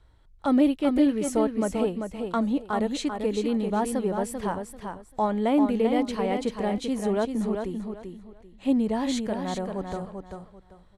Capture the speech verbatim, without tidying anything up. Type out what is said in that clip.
अमेरिकेतील रिसॉर्टमध्ये आम्ही आरक्षित केलेली निवास व्यवस्था ऑनलाइन दिलेल्या छायाचित्रांशी जुळत नव्हती हे निराश करणारं होतं.